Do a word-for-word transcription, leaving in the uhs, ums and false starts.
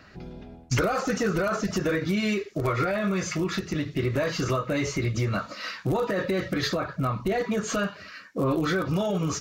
Здравствуйте, здравствуйте, дорогие, уважаемые слушатели передачи «Золотая середина». Вот и опять пришла к нам пятница, уже в новом